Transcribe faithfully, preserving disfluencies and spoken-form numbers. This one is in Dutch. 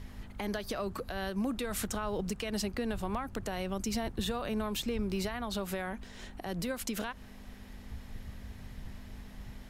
En dat je ook uh, moet durven vertrouwen op de kennis en kunde van marktpartijen. Want die zijn zo enorm slim, die zijn al zover. Uh, durf die vraag.